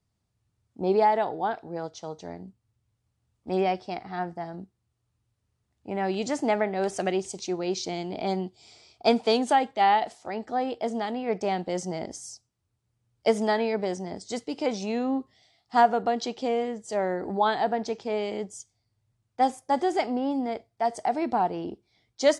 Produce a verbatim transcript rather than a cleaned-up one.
Maybe I don't want real children. Maybe I can't have them. You know, you just never know somebody's situation. And and things like that, frankly, is none of your damn business. It's none of your business. Just because you have a bunch of kids or want a bunch of kids, that's that doesn't mean that that's everybody. Just